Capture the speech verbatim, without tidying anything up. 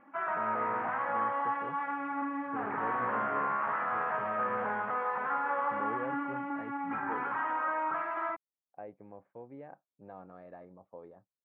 Aigmofobia, no, no era aigmofobia.